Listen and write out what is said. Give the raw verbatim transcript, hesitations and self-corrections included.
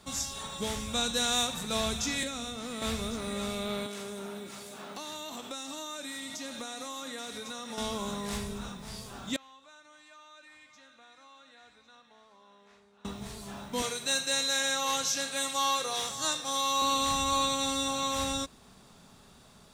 گنبد افلاکی آه بهاری که برایت نماند، یاور و یاری که برایت نماند، برده دل عاشق ما را همان.